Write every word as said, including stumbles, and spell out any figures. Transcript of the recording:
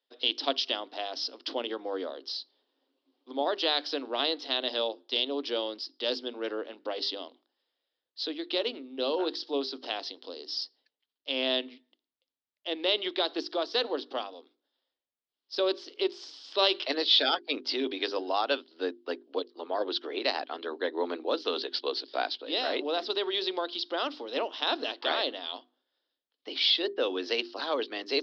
a touchdown pass of twenty or more yards. Lamar Jackson, Ryan Tannehill, Daniel Jones, Desmond Ridder, and Bryce Young. So you're getting no explosive passing plays. And and then you've got this Gus Edwards problem. So it's it's like, and it's shocking too, because a lot of the like what Lamar was great at under Greg Roman was those explosive pass plays. Yeah, right? Well, that's what they were using Marquise Brown for. They don't have that guy right now. They should though. With Zay Flowers, man, Zay